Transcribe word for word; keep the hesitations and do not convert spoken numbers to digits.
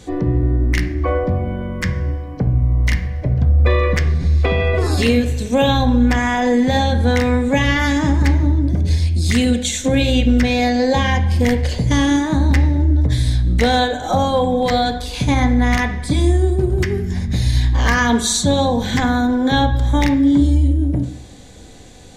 You throw my love around, you treat me like a clown, but oh, what can I do? I'm so hung up on you.